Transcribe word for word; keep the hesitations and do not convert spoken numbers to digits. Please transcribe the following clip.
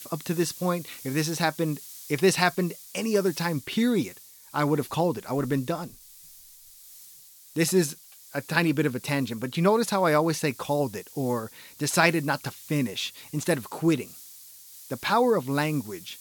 up to this point. If this has happened, if this happened any other time, period, I would have called it. I would have been done. This is a tiny bit of a tangent, but you notice how I always say called it or decided not to finish instead of quitting. The power of language